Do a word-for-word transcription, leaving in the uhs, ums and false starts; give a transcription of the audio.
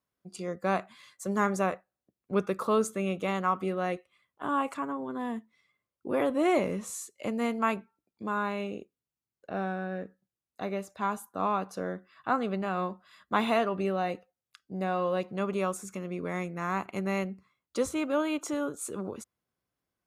to your gut. Sometimes that with the clothes thing again, I'll be like, oh, I kind of want to wear this, and then my my uh I guess past thoughts, or I don't even know, my head will be like, no, like nobody else is going to be wearing that. And then just the ability to